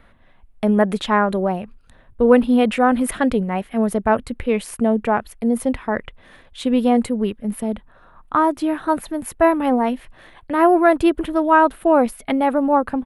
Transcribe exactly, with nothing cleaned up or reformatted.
and led the child away. But when he had drawn his hunting knife and was about to pierce Snowdrop's innocent heart, she began to weep and said, "Ah, dear huntsman, spare my life, and I will run deep into the wild forest and never more come